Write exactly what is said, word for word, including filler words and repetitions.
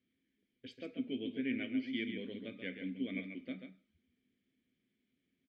Estatuko botere nagusien borondatea kontuan hartuta?